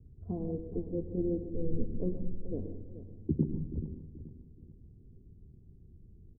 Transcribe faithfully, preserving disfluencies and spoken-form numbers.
Pause is located in Oak Hill.